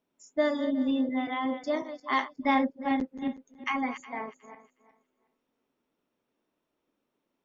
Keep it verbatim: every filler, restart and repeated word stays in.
del lideratge del partit a l'estat.